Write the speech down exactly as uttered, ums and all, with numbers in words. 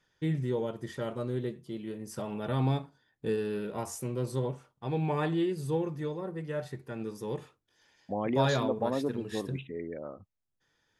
değil diyorlar, dışarıdan öyle geliyor insanlara ama e, aslında zor. Ama maliyeyi zor diyorlar ve gerçekten de zor. Maliye Bayağı aslında bana göre zor bir uğraştırmıştı. şey ya.